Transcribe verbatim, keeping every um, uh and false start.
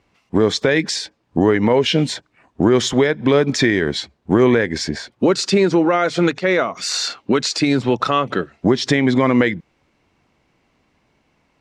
Real stakes, real emotions, real sweat, blood, and tears. Real legacies. Which teams will rise from the chaos? Which teams will conquer? Which team is going to make